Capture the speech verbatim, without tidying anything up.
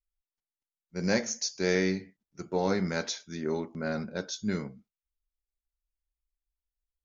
The next day the boy met the old man at noon.